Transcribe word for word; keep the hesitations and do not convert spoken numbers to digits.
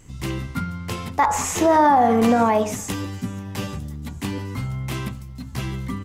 That's so nice.